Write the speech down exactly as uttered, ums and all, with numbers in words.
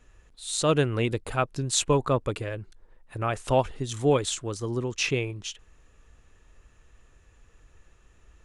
Suddenly the captain spoke up again, and I thought his voice was a little changed.